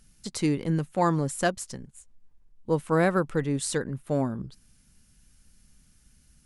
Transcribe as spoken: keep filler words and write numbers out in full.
substitute in the formless substance will forever produce certain forms.